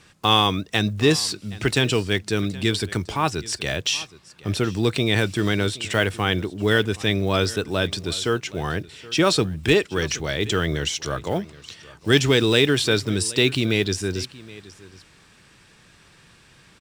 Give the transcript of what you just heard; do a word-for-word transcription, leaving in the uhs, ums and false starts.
Um, and this um, and potential this victim potential gives a composite gives sketch. A composite sketch. I'm sort of looking ahead through my notes to try to find where the thing was that led to the search warrant. She also bit Ridgway during their struggle. Ridgway later says the mistake he made is that his